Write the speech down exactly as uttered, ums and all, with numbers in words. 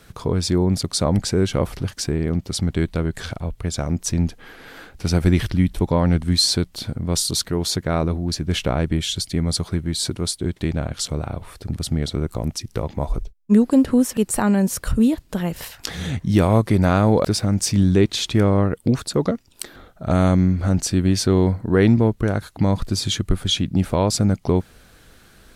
Kohäsion so gesamtgesellschaftlich gesehen und dass wir dort auch wirklich auch präsent sind. Dass auch vielleicht Leute, die gar nicht wissen, was das grosse gelbe Haus in der Steib ist, dass die mal so ein bisschen wissen, was dort drin eigentlich so läuft und was wir so den ganzen Tag machen. Im Jugendhaus gibt es auch noch ein Queer-Treff. Ja, genau. Das haben sie letztes Jahr aufgezogen. Ähm, haben sie wie so Rainbow-Projekt gemacht. Das ist über verschiedene Phasen gelaufen.